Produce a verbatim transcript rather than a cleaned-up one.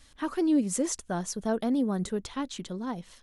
How can you exist thus without anyone to attach you to life?